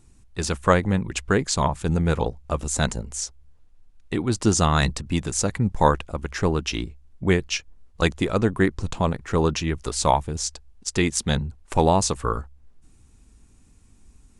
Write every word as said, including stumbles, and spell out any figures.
is a fragment which breaks off in the middle of a sentence. It was designed to be the second part of a trilogy which, like the other great Platonic trilogy of the sophist, statesman, philosopher,